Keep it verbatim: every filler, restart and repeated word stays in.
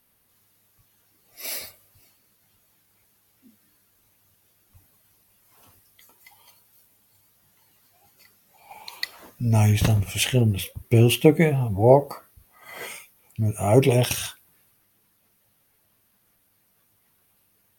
Nou, hier staan verschillende speelstukken, walk, met uitleg.